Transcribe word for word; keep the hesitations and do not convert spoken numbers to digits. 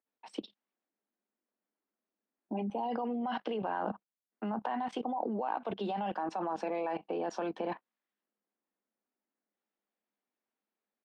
así. ¿Me entiendes? Como más privado. No tan así como guau, porque ya no alcanzamos a hacer la despedida soltera.